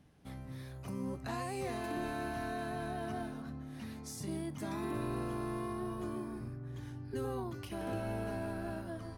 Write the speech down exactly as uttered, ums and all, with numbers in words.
ou ailleurs, c'est dans nos cœurs.